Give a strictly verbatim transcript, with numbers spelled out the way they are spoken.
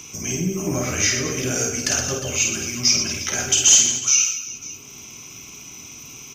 La regió era habitada pels nadius americans sioux.